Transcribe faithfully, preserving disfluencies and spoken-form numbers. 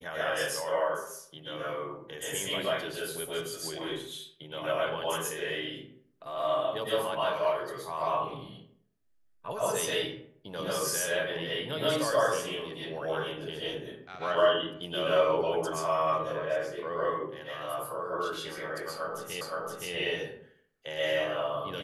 how that starts. You know, it seems like it just flips a switch. You know, like one day, uh, you know, my daughter was probably, I would say, you know, seven, eight. You know, you start seeing them get more independent, right? You know, over time, you know, as they grow. And uh, for her, she's going to turn ten. And, um, you know,